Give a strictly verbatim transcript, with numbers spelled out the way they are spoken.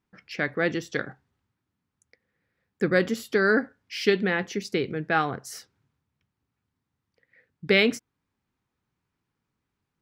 check register. The register should match your statement balance. Banks